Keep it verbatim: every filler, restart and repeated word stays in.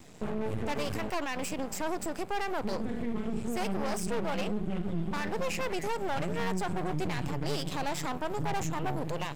তবে এখানকার মানুষের উৎসাহ চোখে পড়ার মতো। শেখ ওয়াসফি বলেন, পাণ্ডবেশ্বর বিধায়ক নরেন্দ্রনাথ চক্রবর্তী না থাকলে এই খেলা সম্পন্ন করা সম্ভব হতো না।